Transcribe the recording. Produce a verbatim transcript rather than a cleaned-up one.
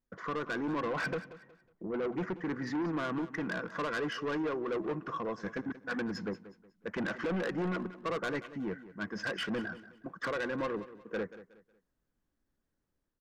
اتفرج عليه مره واحده، ولو جه في التلفزيون ما ممكن اتفرج عليه شويه، ولو قمت خلاص الفيلم انتهى بالنسبه لي. لكن الافلام القديمه بتتفرج عليها كتير ما تزهقش منها، ممكن تتفرج عليها مره وثلاثه.